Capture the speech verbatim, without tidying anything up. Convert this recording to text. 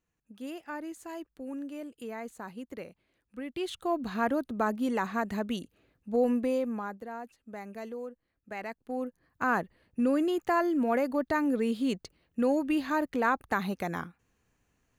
ᱜᱮᱟᱨᱮᱥᱟᱭ ᱯᱩᱱ ᱜᱮᱞ ᱮᱭᱟᱭ ᱥᱟᱹᱦᱤᱛ ᱨᱮ ᱵᱨᱤᱴᱤᱥ ᱠᱚ ᱵᱷᱟᱨᱚᱛ ᱵᱟᱹᱜᱤ ᱞᱟᱦᱟ ᱫᱷᱟᱹᱵᱤᱡ ᱵᱳᱢᱵᱮ, ᱢᱟᱫᱽᱫᱨᱟᱡᱽ, ᱵᱮᱝᱜᱟᱞᱳᱨ, ᱵᱮᱨᱟᱠᱯᱩᱨ ᱟᱨ ᱱᱚᱭᱱᱤᱛᱟᱞ ᱢᱚᱬᱮ ᱜᱚᱴᱟᱝ ᱨᱤᱦᱤᱴ ᱱᱳᱣᱵᱤᱦᱟᱨ ᱠᱞᱟᱵᱽ ᱛᱟᱦᱮᱸ ᱠᱟᱱᱟ ᱾